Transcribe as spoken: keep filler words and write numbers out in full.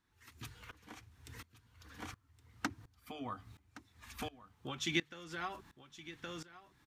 Four. Four. Once you get those out, once you get those out,